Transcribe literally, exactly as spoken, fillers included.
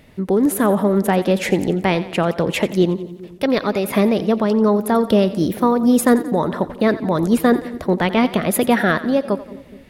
本受控制嘅傳染病再度出現。今日我哋請嚟一位澳洲嘅兒科醫生黃鴻恩黃醫生，同大家解釋一下呢一個